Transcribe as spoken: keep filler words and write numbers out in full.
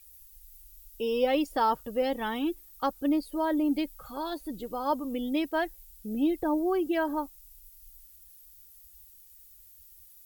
AI software राहें अपने सोआलें दे खास जवाब मिलने पर में टऊ होई गेआ हा।